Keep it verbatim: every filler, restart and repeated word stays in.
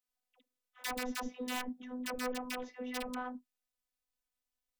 Va assassinat juntament amb el seu germà.